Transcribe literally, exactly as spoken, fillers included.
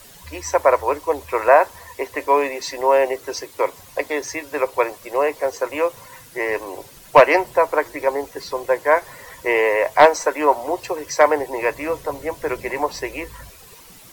quizá para poder controlar este COVID diecinueve en este sector. Hay que decir, de los cuarenta y nueve que han salido, eh, cuarenta prácticamente son de acá. Eh, han salido muchos exámenes negativos también, pero queremos seguir